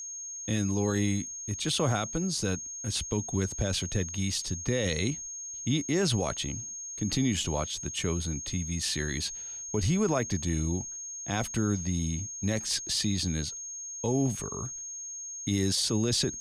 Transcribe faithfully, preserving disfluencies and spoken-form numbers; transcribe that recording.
And Lori, it just so happens that I spoke with Pastor Ted Giese today. He is watching, continues to watch the Chosen T V series. What he would like to do after the next season is over is solicit